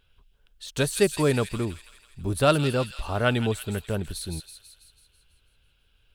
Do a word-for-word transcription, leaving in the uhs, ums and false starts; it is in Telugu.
స్ట్రెస్ ఎక్కువైనప్పుడు భుజాల మీద భారాన్ని మోస్తున్నట్టు అనిపిస్తుంది.